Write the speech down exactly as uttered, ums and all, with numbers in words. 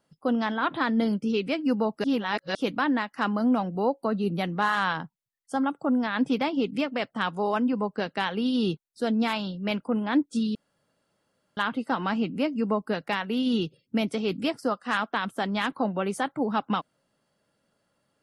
คนงานลาวท่านหนึ่งที่เฮ็ดเวียกอยู่บ่เกินที่หลายเขตบ้านนาคำเมืองหนองโบกก็ยืนยันว่าสำหรับคนงานที่ได้เฮ็ดเวียกแบบถาวรอยู่บ่เกือกาลีส่วนใหญ่แม่นคนงานจีนลาวที่เข้ามาเฮ็ดเวียกอยู่บ่เกือกาลีแม่นจะเฮ็ดเวียกชั่วคราวตามสัญญาของบริษัทผู้รับเหมา